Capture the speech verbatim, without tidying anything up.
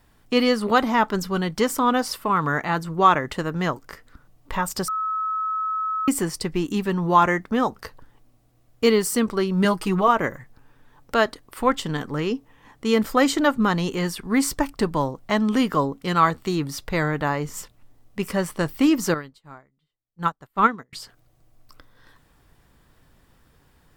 It is what happens when a dishonest farmer adds water to the milk. Pasta ceases to be even watered milk. It is simply milky water. But fortunately, the inflation of money is respectable and legal in our thieves' paradise, because the thieves are in charge, not the farmers.